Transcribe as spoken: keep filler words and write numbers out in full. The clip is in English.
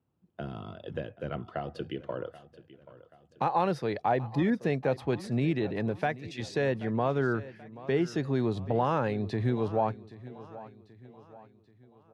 uh, that that I'm proud to be a part of. I, honestly, I do think that's what's needed, and the fact that you said your mother basically was blind to who was walking.